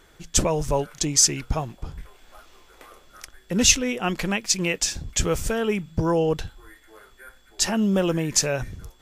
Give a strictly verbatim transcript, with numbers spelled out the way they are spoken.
twelve volt D C pump. Initially I'm connecting it to a fairly broad ten millimeter